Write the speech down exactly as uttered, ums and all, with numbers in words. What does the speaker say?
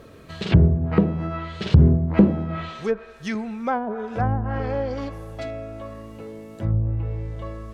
With you, my life